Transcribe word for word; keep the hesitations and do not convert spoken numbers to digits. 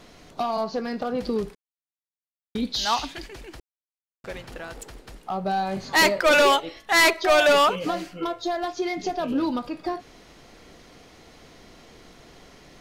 Oh, siamo entrati tutti. No. Ancora entrato. Vabbè. Eccolo, eccolo. Ma, ma c'è la silenziata blu, ma che cazzo?